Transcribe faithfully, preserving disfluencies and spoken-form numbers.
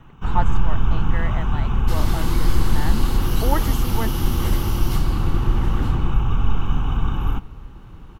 causes more anger and like will undo them, or to see where